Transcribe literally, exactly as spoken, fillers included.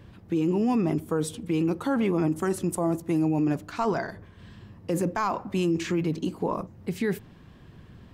being a woman, first being a curvy woman, first and foremost being a woman of color, is about being treated equal. If you're